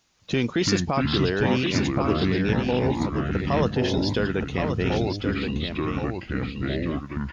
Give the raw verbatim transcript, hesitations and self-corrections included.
To increase his popularity and public opinion polls, the politician started a campaign. Started a campaign.